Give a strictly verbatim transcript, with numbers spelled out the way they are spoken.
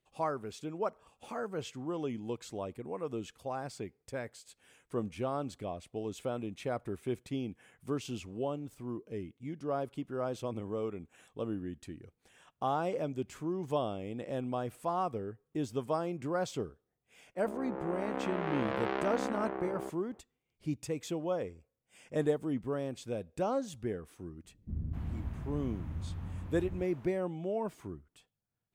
harvest and what harvest really looks like. And one of those classic texts from John's Gospel is found in chapter fifteen, verses one through eight. You drive, keep your eyes on the road, and let me read to you. I am the true vine, and my Father is the vine dresser. Every branch in me that does not bear fruit, he takes away. And every branch that does bear fruit, he prunes, that it may bear more fruit.